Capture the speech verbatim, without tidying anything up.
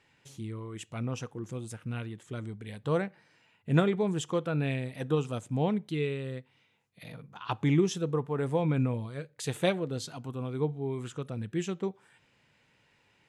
ο Ισπανός ακολουθώντας τα χνάρια του Φλάβιο Μπριατόρε. Ενώ λοιπόν βρισκόταν εντός βαθμών και ε, απειλούσε τον προπορευόμενο ε, ξεφεύγοντας από τον οδηγό που βρισκόταν πίσω του,